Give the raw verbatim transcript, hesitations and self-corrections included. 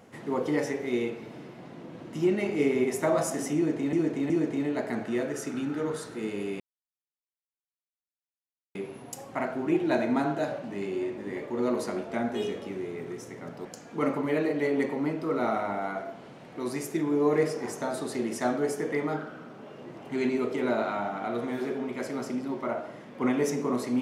Aquella, eh, tiene, eh, está abastecido y tiene, y tiene, y tiene la cantidad de cilindros eh, para cubrir la demanda de, de acuerdo a los habitantes de aquí de, de este cantón. Bueno, como ya le, le, le comento, la, los distribuidores están socializando este tema. He venido aquí a, la, a los medios de comunicación asimismo para ponerles en conocimiento